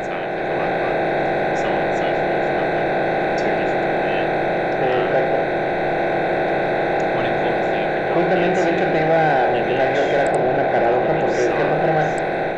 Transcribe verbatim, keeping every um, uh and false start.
Justamente, de hecho, te iba a mencionar yo que era como una paradoja, porque de cierta forma